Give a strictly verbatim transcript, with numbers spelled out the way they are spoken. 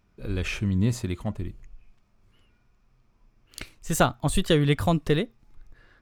La cheminée, c'est l'écran télé. C'est ça. Ensuite, il y a eu l'écran de télé.